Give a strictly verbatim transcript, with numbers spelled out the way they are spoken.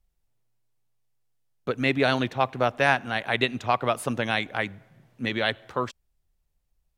But maybe I only talked about that, and I, I didn't talk about something I, I maybe I personally